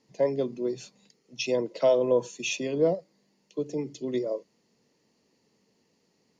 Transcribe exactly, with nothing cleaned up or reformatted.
tangled with Giancarlo Fischilia, put him truly out.